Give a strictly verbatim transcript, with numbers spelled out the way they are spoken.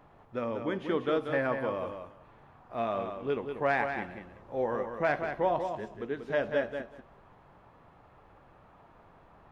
The windshield does have a, a little crack in it, or a crack across it, but it's had that